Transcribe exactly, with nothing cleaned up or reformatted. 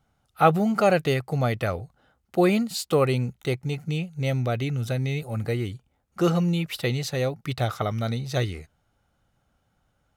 आबुं karate कुमाइटआव point स्क'रिं टेकनिकनि नेमबादि नुजानायनि अनगायै गोहोमनि फिथायनि सायाव बिथा खालामनानै जायो।